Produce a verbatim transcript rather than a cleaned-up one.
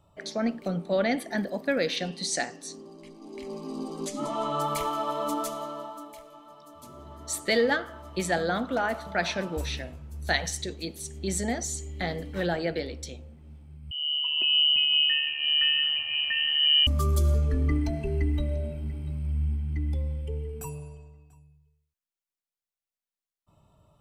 electronic components and operation to set. Stella is a long-life pressure washer, thanks to its easiness and reliability.